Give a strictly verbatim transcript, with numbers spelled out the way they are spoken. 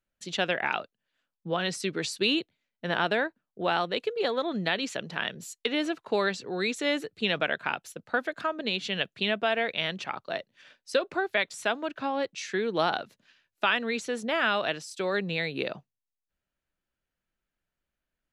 each other out. One is super sweet, and the other, well, they can be a little nutty sometimes. It is, of course, Reese's Peanut Butter Cups, the perfect combination of peanut butter and chocolate. So perfect, some would call it true love. Find Reese's now at a store near you.